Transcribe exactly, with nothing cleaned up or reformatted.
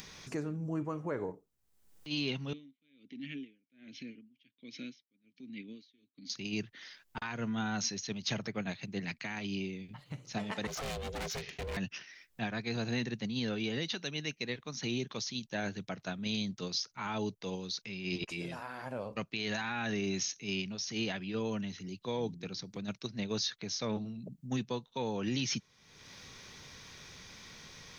Es que es un muy buen juego. Sí, es muy buen juego. Tienes la libertad de hacer muchas cosas, poner tus negocios, conseguir armas, este, mecharte con la gente en la calle. O sea, me parece, me parece genial. La verdad que es bastante entretenido. Y el hecho también de querer conseguir cositas, departamentos, autos, eh, Claro. propiedades, eh, no sé, aviones, helicópteros, o poner tus negocios que son muy poco lícitos